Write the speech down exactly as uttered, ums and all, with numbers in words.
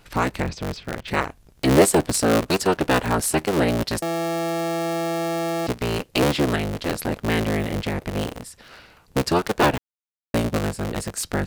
Podcasters for a chat. In this episode, we talk about how second languages to be Asian languages like Mandarin and Japanese. We talk about how bilingualism is expressed